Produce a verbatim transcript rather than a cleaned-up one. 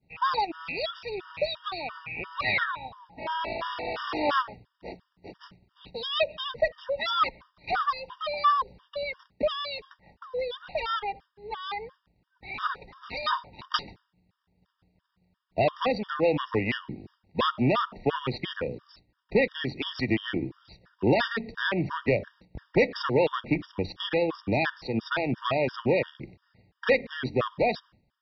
A pleasant one for you, but not for mosquitoes. Pick is easy to use. Light and forget. Pick the roll keeps mosquitoes, gnats, and sandflies away. Pick is the best